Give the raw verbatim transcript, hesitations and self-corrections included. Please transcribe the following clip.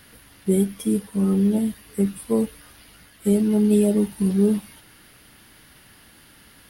Beti Horoni epfo em n iya ruguru